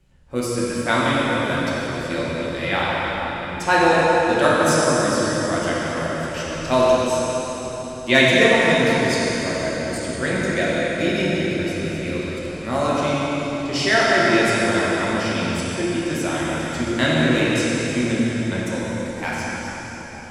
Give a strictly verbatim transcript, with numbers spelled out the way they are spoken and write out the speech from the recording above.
hosted the founding event for the field of A I, entitled The Darkness of Our Research Project on Artificial Intelligence. The idea behind this research project was to bring together leading thinkers in the field of technology to share ideas around how machines could be designed to emulate human mental capacities.